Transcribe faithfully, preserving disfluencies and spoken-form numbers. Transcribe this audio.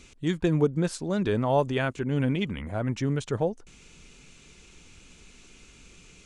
You've been with Miss Linden all the afternoon and evening, haven't you, Mister Holt?"